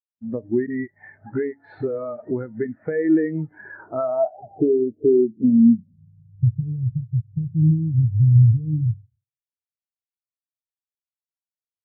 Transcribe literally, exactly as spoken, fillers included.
But we Greeks uh, we have been failing uh, to to. Um,